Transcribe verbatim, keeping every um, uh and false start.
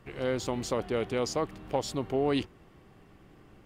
Som sagt, jag har sagt, pass nå på.